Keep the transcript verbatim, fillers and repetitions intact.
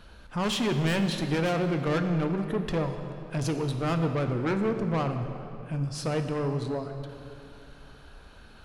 How she had managed to get out of the garden nobody could tell, as it was bounded by the river at the bottom, and the side door was locked.